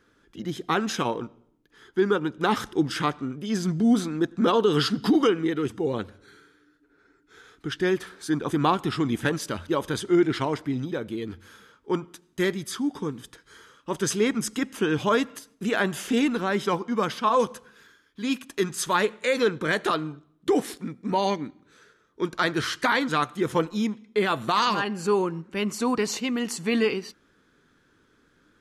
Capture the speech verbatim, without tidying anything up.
die dich anschauen, will man mit Nacht umschatten, diesen Busen mit mörderischen Kugeln mir durchbohren. Bestellt sind auf dem Markte schon die Fenster, die auf das öde Schauspiel niedergehen. Und der die Zukunft auf des Lebens Gipfel heut wie ein Feenreich noch überschaut, liegt in zwei engen Brettern duftend morgen. Und ein Gestein sagt dir von ihm, er war... Mein Sohn, wenn's so des Himmels Wille ist.